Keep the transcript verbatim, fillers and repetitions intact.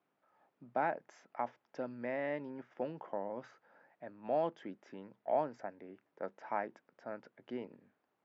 But after many phone calls and more tweeting on Sunday, the tide turned again.